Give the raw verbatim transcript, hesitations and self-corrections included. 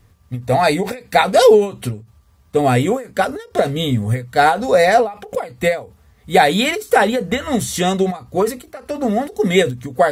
Então aí o recado é outro. Então aí o recado não é para mim, o recado é lá para o quartel. E aí ele estaria denunciando uma coisa que está todo mundo com medo, que o quartel